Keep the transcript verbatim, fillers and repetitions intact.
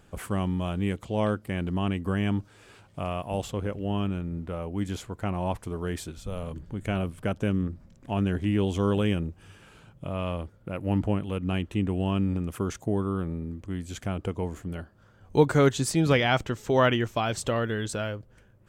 from uh, Nia Clark and Imani Graham. Uh, also hit one, and uh, we just were kind of off to the races. Uh, we kind of got them on their heels early, and uh, at one point led nineteen to one in the first quarter, and we just kind of took over from there. Well, Coach, it seems like after four out of your five starters, uh,